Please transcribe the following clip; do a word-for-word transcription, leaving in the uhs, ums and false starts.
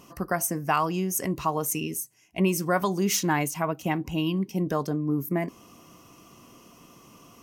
progressive values and policies, and he's revolutionized how a campaign can build a movement.